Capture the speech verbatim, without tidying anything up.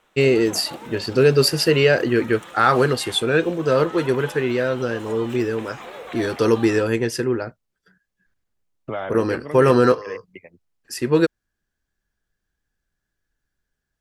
Eh, sí, yo siento que entonces sería, yo, yo, ah, bueno, si es solo en el computador, pues yo preferiría la de no ver un video más y veo todos los videos en el celular, por Claro, lo yo menos, creo por que lo menos, elegiría. sí, porque